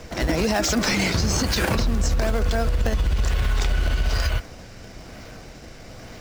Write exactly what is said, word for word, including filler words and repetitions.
I know you have some financial situations forever broke, but